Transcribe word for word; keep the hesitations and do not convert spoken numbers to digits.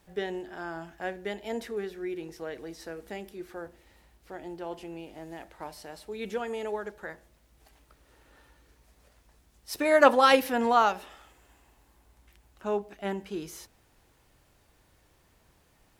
Been uh, I've been into his readings lately, so thank you for, for indulging me in that process. Will you join me in a word of prayer? Spirit of life and love, hope and peace,